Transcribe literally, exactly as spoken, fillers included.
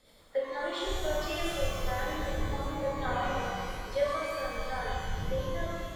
The commission purchased its land in Formula Tower, Jeffersontown, later